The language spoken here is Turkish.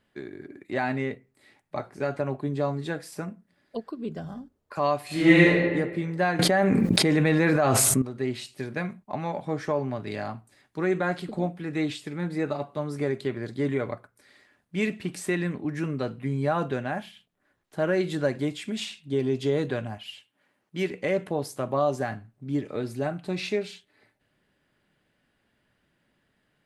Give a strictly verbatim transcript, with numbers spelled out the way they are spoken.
Ee, yani bak zaten okuyunca anlayacaksın. Oku bir daha. Kafiye yapayım derken kelimeleri de aslında değiştirdim ama hoş olmadı ya. Burayı belki komple değiştirmemiz ya da atmamız gerekebilir. Geliyor bak. Bir pikselin ucunda dünya döner, tarayıcıda geçmiş geleceğe döner. Bir e-posta bazen bir özlem taşır.